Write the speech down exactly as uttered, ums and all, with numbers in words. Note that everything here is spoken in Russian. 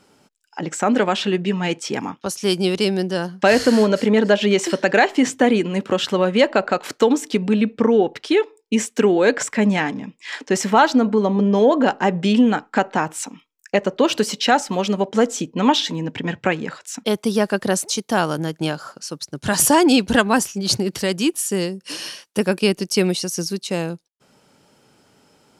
Александра, ваша любимая тема. В последнее время, да. Поэтому, например, даже есть фотографии старинные прошлого века, как в Томске были пробки из троек с конями. То есть важно было много, обильно кататься. Это то, что сейчас можно воплотить. На машине, например, проехаться. Это я как раз читала на днях, собственно, про сани и про масленичные традиции, так как я эту тему сейчас изучаю.